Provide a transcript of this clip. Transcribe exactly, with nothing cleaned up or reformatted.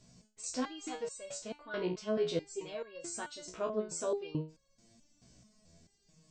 Studies have assessed equine intelligence in areas such as problem solving,